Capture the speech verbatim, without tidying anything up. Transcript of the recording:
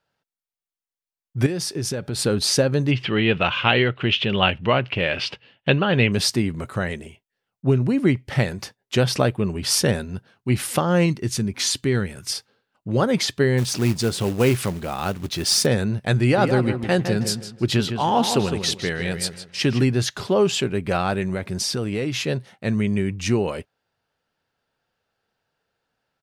This is episode seventy-three of the Higher Christian Life broadcast, and my name is Steve McCraney. When we repent, just like when we sin, we find it's an experience. One experience leads us away from God, which is sin, and the, the other, other repentance, repentance, which is, which is also, also an experience, experience, should lead us closer to God in reconciliation and renewed joy.